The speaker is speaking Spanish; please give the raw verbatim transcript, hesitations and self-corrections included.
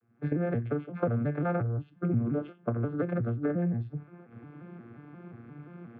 Sus derechos fueron declarados nulos por los decretos de Venecia.